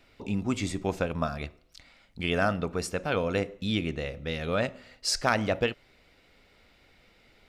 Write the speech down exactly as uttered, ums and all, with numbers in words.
in cui ci si può fermare. Gridando queste parole, Iride, Beroe, scaglia per